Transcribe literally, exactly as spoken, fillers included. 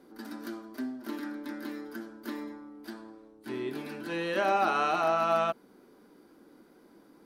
Sin real